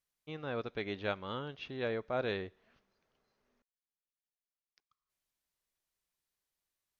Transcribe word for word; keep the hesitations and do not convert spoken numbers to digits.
platina, outra peguei diamante e aí eu parei.